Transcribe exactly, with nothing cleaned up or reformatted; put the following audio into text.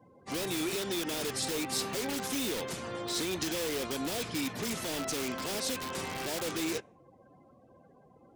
venue in the United States, Hayward Field. Scene today of the Nike Prefontaine Classic, part of the